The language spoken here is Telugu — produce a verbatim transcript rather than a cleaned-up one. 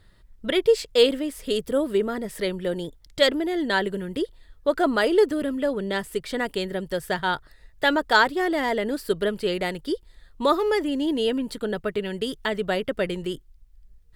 బ్రిటిష్ ఎయిర్వేస్ హీత్రో విమానాశ్రయంలోని టెర్మినల్ నాలుగు నుండి ఒక మైలు దూరంలో ఉన్న శిక్షణా కేంద్రంతో సహా తమ కార్యాలయాలను శుభ్రం చేయడానికి మొహమ్మదీని నియమించుకున్నప్పటి నుండి అది బయటపడింది.